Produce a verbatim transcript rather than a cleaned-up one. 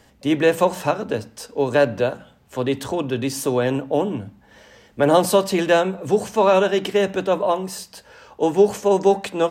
De ble forferdet og redde, for de trodde de så en ånd. Men han sa til dem, hvorfor er dere grepet av angst, og hvorfor våkner